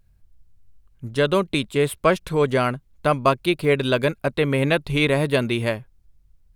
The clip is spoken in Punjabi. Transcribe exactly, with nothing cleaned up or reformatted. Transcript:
ਜਦੋਂ ਟੀਚੇ ਸਪਸ਼ਟ ਹੋ ਜਾਣ ਤਾਂ ਬਾਕੀ ਖੇਡ ਲਗਨ ਅਤੇ ਮਿਹਨਤ ਹੀ ਰਹਿ ਜਾਂਦੀ ਹੈ.